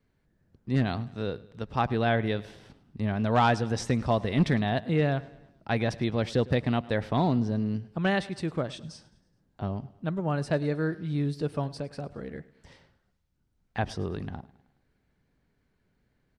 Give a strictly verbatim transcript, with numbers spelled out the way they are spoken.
you know, the the popularity of, you know, and the rise of this thing called the internet. Yeah. I guess people are still picking up their phones. And I'm going to ask you two questions. Oh. Number one is, have you ever used a phone sex operator? Absolutely not.